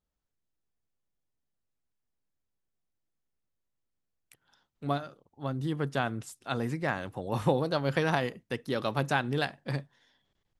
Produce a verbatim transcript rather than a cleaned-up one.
วันวันที่พระจันทร์อะไรสักอย่างผมก็ผมก็จำไม่ค่อยได้แต่เกี่ยวกับพระจันทร์นี่แหละ